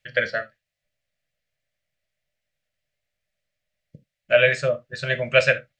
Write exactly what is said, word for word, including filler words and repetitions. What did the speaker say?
Interesante. Dale, eso, eso le un placer.